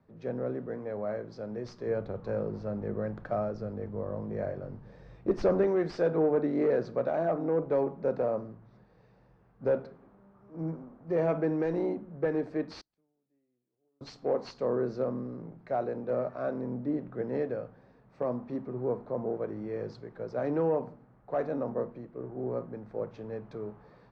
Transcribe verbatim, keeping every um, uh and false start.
generally bring their wives and they stay at hotels and they rent cars and they go around the island. It's something we've said over the years, but I have no doubt that um, that there have been many benefits to the sports tourism calendar and indeed Grenada from people who have come over the years, because I know of quite a number of people who have been fortunate to